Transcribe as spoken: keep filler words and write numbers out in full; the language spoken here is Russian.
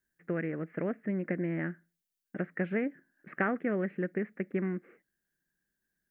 истории вот с родственниками. Расскажи, сталкивалась ли ты с таким